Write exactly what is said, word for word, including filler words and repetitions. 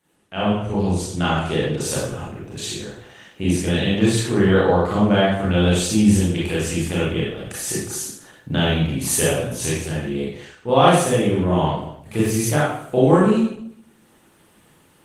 Alec Pujols not getting to seven hundred this year. He's going to end his career or come back for another season because he's going to be at like six ninety-seven, six ninety-eight. Well, I say you're wrong because he's got forty